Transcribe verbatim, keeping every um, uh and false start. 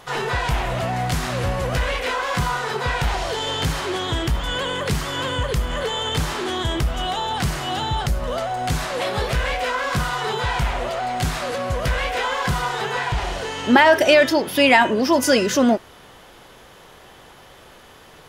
Mavic Air 二虽然无数次与树木